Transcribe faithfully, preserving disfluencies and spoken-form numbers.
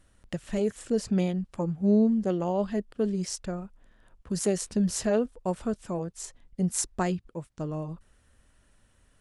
The faithless man from whom the law had released her possessed himself of her thoughts in spite of the law.